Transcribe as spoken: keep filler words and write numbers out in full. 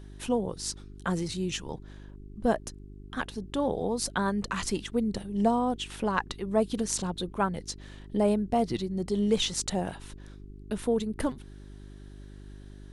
floors, as is usual, but at the doors and at each window large, flat, irregular slabs of granite lay embedded in the delicious turf, affording comfort